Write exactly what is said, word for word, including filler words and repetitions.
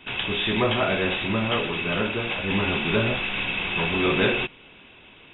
kusimaha agaasimaha wasaaradda arrimaha gudaha koonfur galbeed